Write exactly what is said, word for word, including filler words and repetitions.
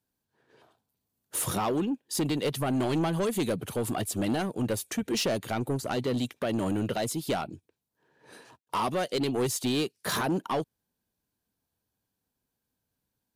Frauen sind in etwa neunmal häufiger betroffen als Männer und das typische Erkrankungsalter liegt bei neununddreißig Jahren. Aber N M O S D kann auch